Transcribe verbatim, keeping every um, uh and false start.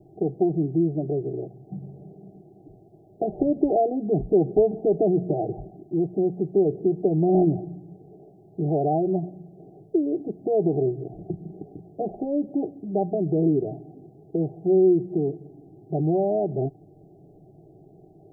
o povo indígena brasileiro. É feito além do seu povo e seu território. E o senhor citou aqui o tamanho de Roraima e de todo o Brasil. É feito da bandeira, é feito da moeda,